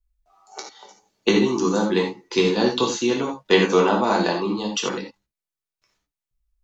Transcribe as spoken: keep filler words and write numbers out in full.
Era indudable que el alto cielo perdonaba a la Niña Chole.